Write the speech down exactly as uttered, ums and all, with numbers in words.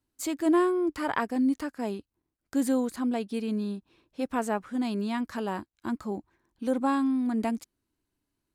मोनसे गोनांथार आगाननि थाखाय गोजौ सामलायगिरिनि हेफाजाब होनायनि आंखालआ आंखौ लोरबां मोनदां।